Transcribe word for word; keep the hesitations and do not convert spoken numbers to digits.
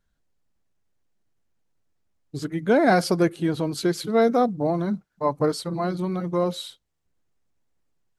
Consegui ganhar essa daqui, eu só não sei se vai dar bom, né? Ó, apareceu mais um negócio.